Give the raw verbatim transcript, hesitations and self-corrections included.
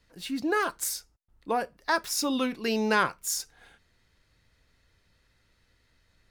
She's nuts. Like, absolutely nuts.